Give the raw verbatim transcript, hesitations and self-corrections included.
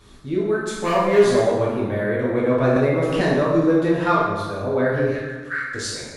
You were twelve years old when he married a widow by the name of Kendall who lived in Houghtonsville, where he had been practicing.